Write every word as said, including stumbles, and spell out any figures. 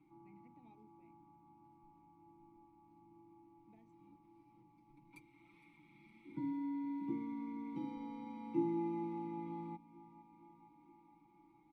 يعني حته معروفه يعني. بس